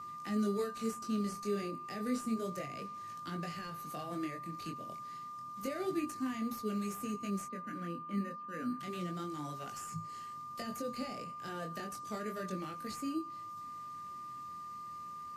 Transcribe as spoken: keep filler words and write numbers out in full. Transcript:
and the work his team is doing every single day on behalf of all American people. There will be times when we see things differently in this room, I mean among all of us. That's okay. Uh, that's part of our democracy.